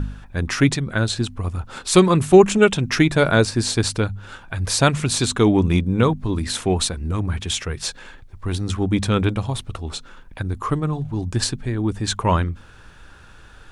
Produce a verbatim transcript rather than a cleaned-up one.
and treat him as his brother. Some unfortunate and treat her as his sister, and San Francisco will need no police force and no magistrates. The prisons will be turned into hospitals, and the criminal will disappear with his crime.